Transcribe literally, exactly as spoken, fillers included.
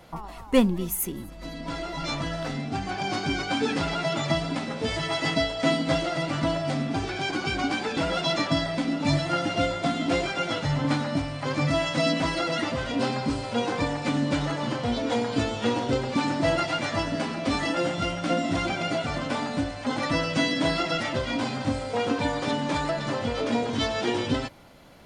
بنویسیم.